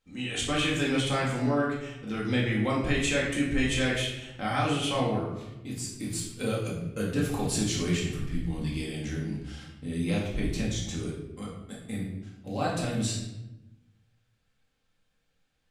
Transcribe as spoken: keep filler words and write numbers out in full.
especially if they miss time from work, there may be one paycheck, two paychecks. Uh, how does this all work? It's it's a, a, a difficult situation for people when they get injured, and you have to pay attention to it. And a lot of times,